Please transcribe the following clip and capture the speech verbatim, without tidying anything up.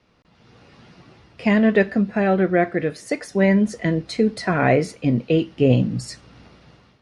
Canada compiled a record of six wins and two ties in eight games.